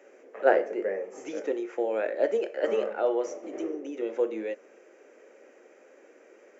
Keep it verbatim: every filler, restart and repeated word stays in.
like D twenty four right I think I think I was eating D twenty four durian